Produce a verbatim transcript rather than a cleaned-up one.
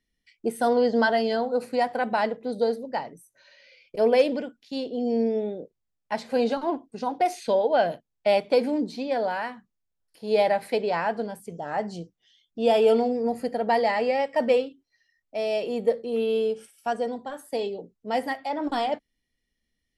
E São Luís do Maranhão, eu fui a trabalho para os dois lugares. Eu lembro que, em, acho que foi em João, João Pessoa, é, teve um dia lá que era feriado na cidade, e aí eu não, não fui trabalhar, e aí acabei é, e, e fazendo um passeio. Mas na, era uma época